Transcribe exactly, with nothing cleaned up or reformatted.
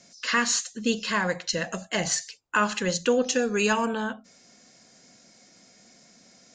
cast the character of Esk after his daughter Rihanna.